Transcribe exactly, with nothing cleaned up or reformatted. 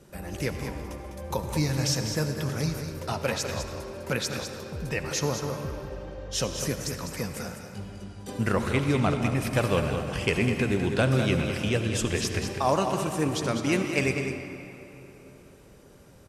En el tiempo. Confía en la sanidad de tu raíz a Presto. Presto. De Masua. Soluciones de confianza. Rogelio Martínez Cardona, gerente de butano y energía del sureste. Ahora te ofrecemos también el...